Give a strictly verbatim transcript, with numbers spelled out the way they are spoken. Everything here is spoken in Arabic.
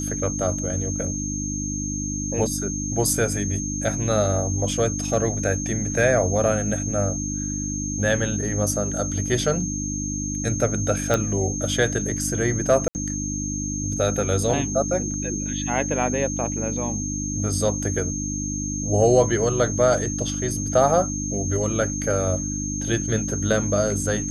الفكرة بتاعته يعني وكده. حلو. بص بص يا سيدي، احنا مشروع التخرج بتاع التيم بتاعي عبارة عن ان احنا نعمل ايه، مثلا ابلكيشن انت بتدخل له اشعة الاكس راي بتاعتك، بتاعت العظام فاهم. بتاعتك. ال- الاشعاعات العاديه بتاعه العظام. بالظبط كده. وهو بيقول لك بقى ايه التشخيص بتاعها، وبيقول لك تريتمنت بلان بقى ازاي